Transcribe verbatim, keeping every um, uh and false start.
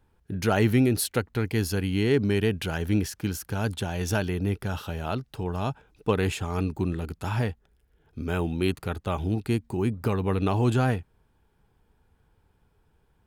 Driving instructor کے ذریعے میرے ڈرائیونگ اسکلز کا جائزہ لینے کا خیال تھوڑا پریشان کن لگتا ہے۔ میں امید کرتا ہوں کہ کوئی گڑبڑ نہ ہو جائے۔